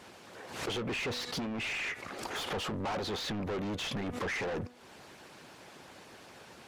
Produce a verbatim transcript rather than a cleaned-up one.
żeby się z kimś w sposób bardzo symboliczny i pośredni